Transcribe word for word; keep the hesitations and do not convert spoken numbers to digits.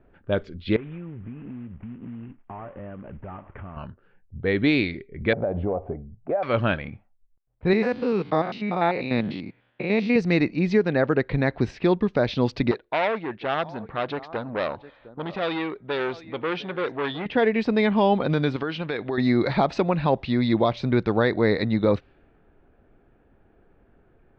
That's J U V E D E R M dot com. Baby, get that joy together, honey. Today's episode is brought to you by Angie. Angie has made it easier than ever to connect with skilled professionals to get all your jobs and projects done well. Let me tell you, there's the version of it where you try to do something at home, and then there's a version of it where you have someone help you, you watch them do it the right way, and you go,